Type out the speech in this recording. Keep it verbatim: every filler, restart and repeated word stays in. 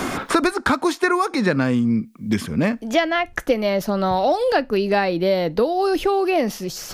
それ別に隠してるわけじゃないんですよね。じゃなくてね、その音楽以外でどう表現